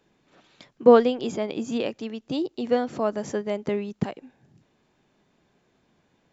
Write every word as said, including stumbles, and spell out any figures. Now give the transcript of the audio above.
bowling is an easy activity even for the sedentary type